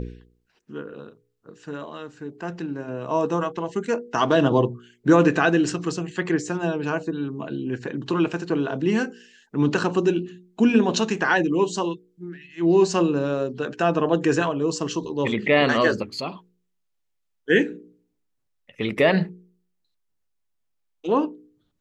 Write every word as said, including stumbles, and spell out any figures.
في في بتاعه ال- اه دوري ابطال افريقيا تعبانه برضه. بيقعد يتعادل صفر صفر. فاكر السنه مش عارف الم- اللي ف- البطوله اللي فاتت ولا اللي قبليها، المنتخب فضل كل الماتشات يتعادل ويوصل ويوصل آه، بتاع ضربات جزاء ولا يوصل شوط اضافي. اللي كان وراح جاب قصدك صح؟ ايه. اللي كان. اه